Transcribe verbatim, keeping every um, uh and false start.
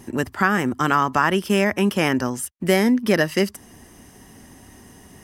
with Prime on all body care and candles. Then get a fifty